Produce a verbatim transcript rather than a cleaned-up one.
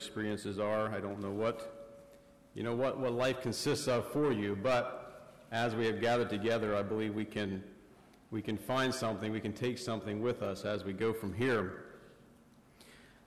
experiences are. I don't know what, you know, what, what life consists of for you, but as we have gathered together, I believe we can, we can find something, we can take something with us as we go from here.